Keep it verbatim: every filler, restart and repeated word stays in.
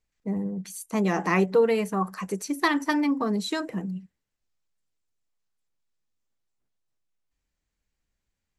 음, 비슷한 여, 나이 또래에서 같이 칠 사람 찾는 거는 쉬운 편이에요.